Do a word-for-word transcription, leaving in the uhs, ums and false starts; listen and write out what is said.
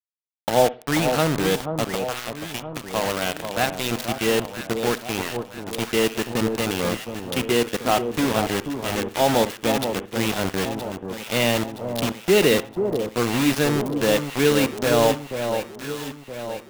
all three hundred of Colorado. That means he did the fourteen, he did the Centennial, he did the top two hundred, and it almost went to the three hundred. And he did it for reasons that really felt